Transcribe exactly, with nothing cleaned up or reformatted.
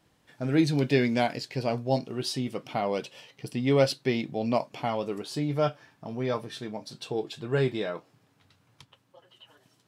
And the reason we're doing that is because I want the receiver powered, because the U S B will not power the receiver, and we obviously want to talk to the radio.